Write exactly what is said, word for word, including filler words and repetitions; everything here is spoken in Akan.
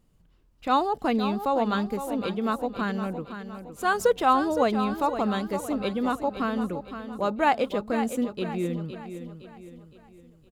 Twa wo ho kwanyimfa wɔ mankasim adwuma kokwan no do. Sanso twa wo ho wɔ nyimfa kwa mankasim adwuma kokwan do. Wɔ bra etwa kwansin aduonu.